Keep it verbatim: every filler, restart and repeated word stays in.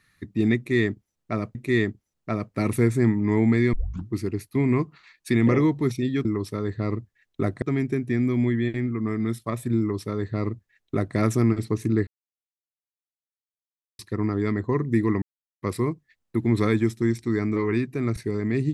que tiene que, adap- que adaptarse a ese nuevo medio, pues eres tú, ¿no? Sin embargo, pues sí, yo, o sea, dejar la casa, también te entiendo muy bien, lo- no, no es fácil, o sea, dejar la casa, no es fácil dejar buscar una vida mejor, digo, lo pasó. Tú como sabes, yo estoy estudiando ahorita en la Ciudad de México.